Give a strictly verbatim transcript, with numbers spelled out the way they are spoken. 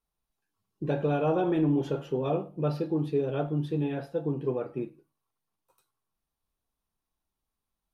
Declaradament homosexual, va ser considerat un cineasta controvertit.